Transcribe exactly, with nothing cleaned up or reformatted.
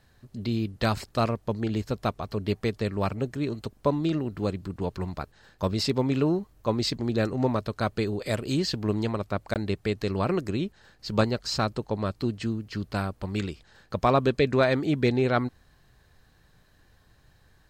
di daftar pemilih tetap atau D P T luar negeri untuk pemilu dua ribu dua puluh empat. Komisi Pemilu, Komisi Pemilihan Umum atau K P U R I sebelumnya menetapkan D P T luar negeri sebanyak satu koma tujuh juta pemilih. Kepala B P dua M I Beni Ram